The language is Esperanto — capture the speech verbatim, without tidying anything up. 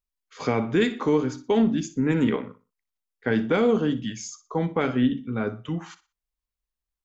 Frade korespondis nenion, kaj daŭrigis kompari la du